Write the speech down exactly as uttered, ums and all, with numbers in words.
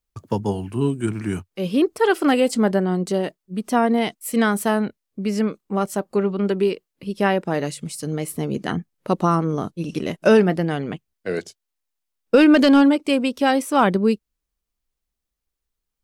akbaba olduğu görülüyor. E, Hint tarafına geçmeden önce bir tane Sinan sen bizim WhatsApp grubunda bir hikaye paylaşmıştın Mesnevi'den. Papağanla ilgili. Ölmeden ölmek. Evet. Ölmeden ölmek diye bir hikayesi vardı. Bu